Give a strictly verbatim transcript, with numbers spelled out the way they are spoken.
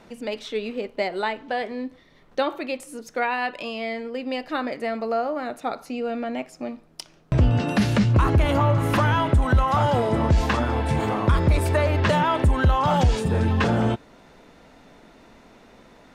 Please make sure you hit that like button. Don't forget to subscribe and leave me a comment down below, and I'll talk to you in my next one. I can't hold a frown too long. I can't stay down too long.